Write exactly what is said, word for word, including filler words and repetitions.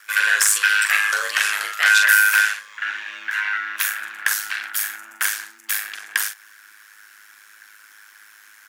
For those seeking tranquility and adventure.